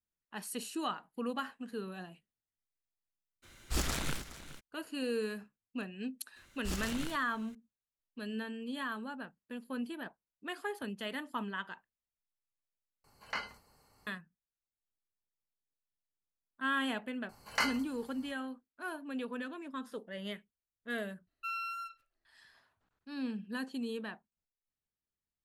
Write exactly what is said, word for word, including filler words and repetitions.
อ่ะเซชัวคุณรู้ปะมันคืออะไรก็คือเหมือนเหมือนมันนิยามเหมือนนันนิยามว่าแบบเป็นคนที่แบบไม่ค่อยสนใจด้านความรักอ่ะอ่ะอ่าอยากเป็นแบบเหมือนอยู่คนเดียวเออเหมือนอยู่คนเดียวก็มีความสุขอะไรเงี้ยเอออืมแล้วทีนี้แบบ